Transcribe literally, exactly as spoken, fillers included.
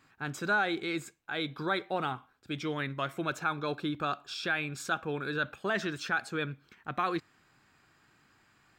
And today it is a great honour to be joined by former Town goalkeeper Shane Supple. And it was a pleasure to chat to him about his